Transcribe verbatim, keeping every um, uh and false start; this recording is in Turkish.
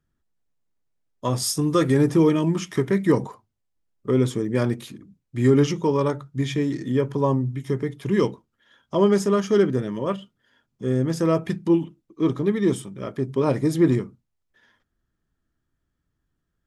Aslında genetiği oynanmış köpek yok. Öyle söyleyeyim. Yani ki- biyolojik olarak bir şey yapılan bir köpek türü yok. Ama mesela şöyle bir deneme var. Ee, mesela Pitbull ırkını biliyorsun. Ya Pitbull herkes biliyor.